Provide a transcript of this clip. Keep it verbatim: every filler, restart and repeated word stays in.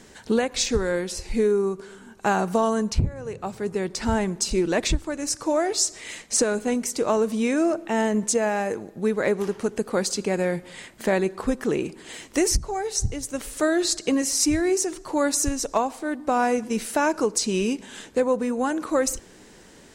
lecturers who uh, voluntarily offered their time to lecture for this course. So thanks to all of you, and uh, we were able to put the course together fairly quickly. This course is the first in a series of courses offered by the faculty. There will be one course